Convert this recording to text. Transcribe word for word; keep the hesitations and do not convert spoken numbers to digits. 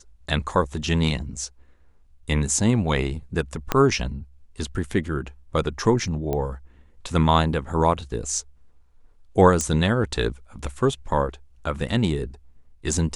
and Carthaginians, in the same way that the Persian is prefigured by the Trojan War to the mind of Herodotus, or as the narrative of the first part of the Aeneid is intended